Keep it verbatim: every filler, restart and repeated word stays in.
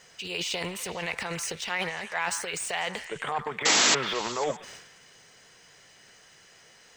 when it comes to China, Grassley said, "The complications of no